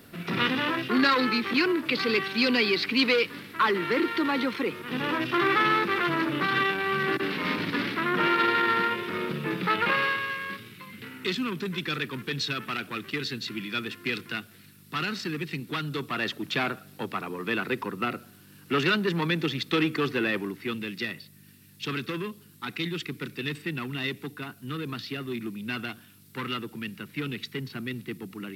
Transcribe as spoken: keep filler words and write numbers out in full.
Una audición que selecciona y escribe Alberto Mayofré. Es una auténtica recompensa para cualquier sensibilidad despierta pararse de vez en cuando para escuchar o para volver a recordar los grandes momentos históricos de la evolución del jazz, sobre todo aquellos que pertenecen a una época no demasiado iluminada por la documentación extensamente popularizada.